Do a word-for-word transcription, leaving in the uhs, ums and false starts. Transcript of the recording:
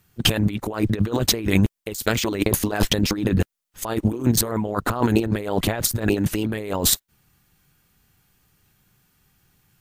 can be quite debilitating, especially if left untreated. Fight wounds are more common in male cats than in females.